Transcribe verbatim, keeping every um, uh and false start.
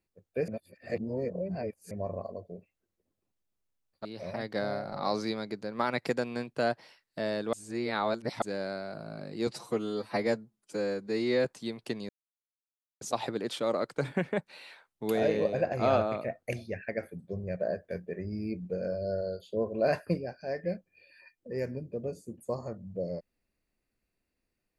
التست حلو هيتسي مرة على طول. دي تمام حاجة آه، عظيمة جدا. معنى كده ان انت آه، الوزيع والدي آه، يدخل الحاجات آه، ديت يمكن يصاحب الاتش ار اكتر و ايوه، لا هي على اه فكرة اي حاجة في الدنيا بقى، تدريب آه، شغل اي حاجة، هي ان انت بس تصاحب